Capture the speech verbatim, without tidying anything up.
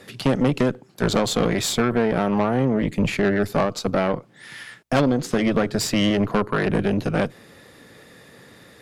If you can't make it, there's also a survey online where you can share your thoughts about elements that you'd like to see incorporated into that